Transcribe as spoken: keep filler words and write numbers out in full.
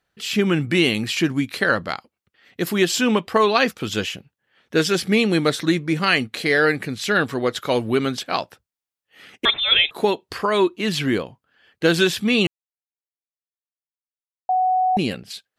Which human beings should we care about? If we assume a pro-life position, does this mean we must leave behind care and concern for what's called women's health? If we quote pro-Israel, does this mean